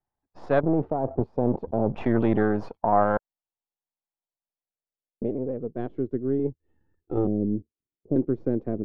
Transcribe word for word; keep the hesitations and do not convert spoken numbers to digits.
seventy-five percent of cheerleaders are, meaning they have a bachelor's degree, um, ten percent have